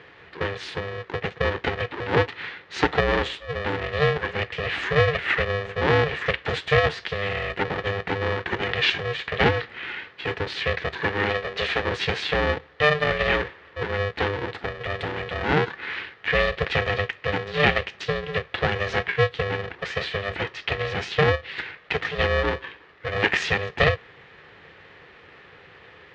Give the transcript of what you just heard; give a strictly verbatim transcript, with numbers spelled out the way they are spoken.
Ça commence avec les flux, les flux de mouvement, les flux de posture, ce qui demande de donner les chaînes musculaires. Vient ensuite le travail de différenciation et de lien en même temps entre dedans et dehors. Puis obtient la dialectique des points et des appuis qui mène au processus de verticalisation. Quatrièmement, l'axialité.